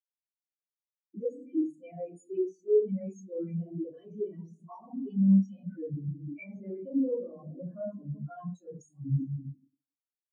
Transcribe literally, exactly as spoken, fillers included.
This piece narrates the extraordinary story of the I D F's all-female tank crew and their pivotal role in the conflict off Turkestan.